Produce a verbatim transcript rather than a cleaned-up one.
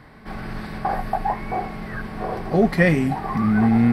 Okay. Mm.